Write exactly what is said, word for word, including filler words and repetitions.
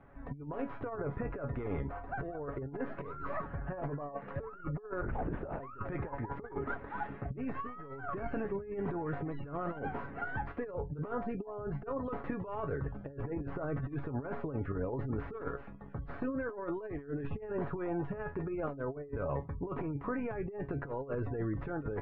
You might start a pickup game, or in this case, have about thirty birds decide to pick up your food. These seagulls definitely endorse McDonald's. Still, the bouncy blondes don't look too bothered as they decide to do some wrestling drills in the surf. Sooner or later, the Shannon twins have to be on their way though, looking pretty identical as they return to their